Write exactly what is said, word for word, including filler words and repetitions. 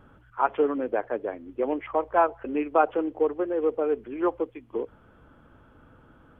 আচরণে দেখা যায়নি। যেমন সরকার নির্বাচন করবে না এ ব্যাপারে দৃঢ় প্রতিজ্ঞ,